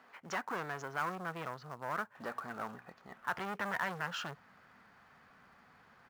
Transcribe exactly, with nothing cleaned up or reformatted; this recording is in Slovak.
Ďakujeme za zaujímavý rozhovor. Ďakujem veľmi pekne. A privítame aj naše